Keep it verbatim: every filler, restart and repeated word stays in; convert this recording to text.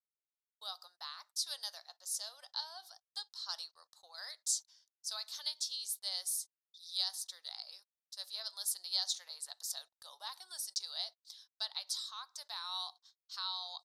Welcome back to another episode of the Potty Report. So I kind of teased this yesterday. So if you haven't listened to yesterday's episode, go back and listen to it. But I talked about how